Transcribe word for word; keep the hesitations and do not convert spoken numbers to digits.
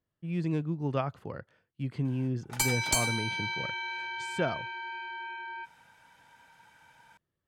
you're using a Google Doc for, you can use this automation for. So